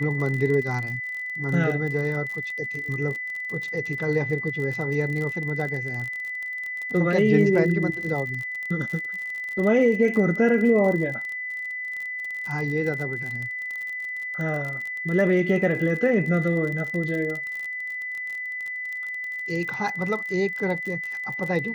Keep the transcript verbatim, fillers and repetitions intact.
लोग मंदिर में जा रहे हैं, मंदिर हाँ, में गए और कुछ एथि, मतलब कुछ एथिकल या फिर कुछ वैसा वियर नहीं हो, फिर मजा कैसे यार? तो तो क्या जींस पहन के भाई मंदिर जाओगे? तो भाई एक एक कुर्ता रख लो और क्या। हाँ ये ज्यादा बेटर है। हाँ, मतलब एक एक रख लेते हैं, इतना तो इनफ हो जाएगा। एक, हाँ मतलब एक रख के, अब पता है क्यों,